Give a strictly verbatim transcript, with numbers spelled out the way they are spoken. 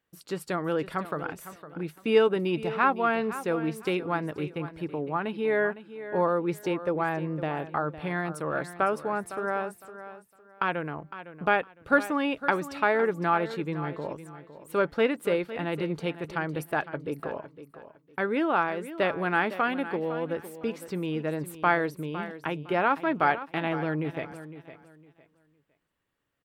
just don't really just come, don't from really come from us. We feel the need we feel to have one, have so one, we state so one that we think that people want to hear, hear, or we state or the one the that one our parents that or our spouse, or our spouse wants for us. For us. I don't know. I don't know. But personally, but personally, I was tired of not achieving my goals. my goals. So I played it safe so I played and I didn't take the time to set a big goal. I realized that when I find a goal that speaks to me, that inspires me, I get off my butt and I learn new things.